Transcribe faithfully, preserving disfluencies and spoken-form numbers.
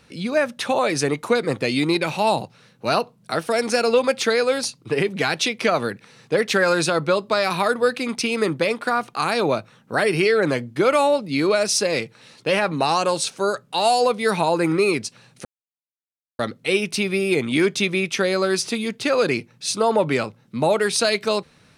You have toys and equipment that you need to haul. Well, our friends at Aluma Trailers, they've got you covered. Their trailers are built by a hardworking team in Bancroft, Iowa, right here in the good old U S A. They have models for all of your hauling needs, from A T V and U T V trailers to utility, snowmobile, motorcycle,